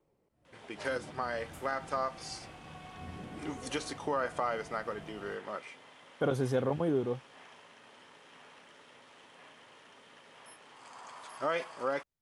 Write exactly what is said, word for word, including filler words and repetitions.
because my laptop's just a Core i five is not going to do very much. Pero se cerró muy duro. All right, we're